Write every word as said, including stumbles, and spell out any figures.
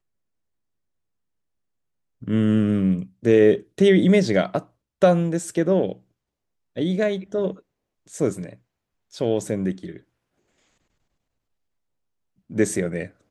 うーん。で、っていうイメージがあったんですけど、意外と、そうですね。挑戦できる。ですよね。